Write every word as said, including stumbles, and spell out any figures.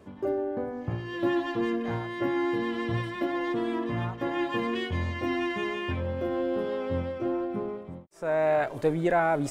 Se otevírá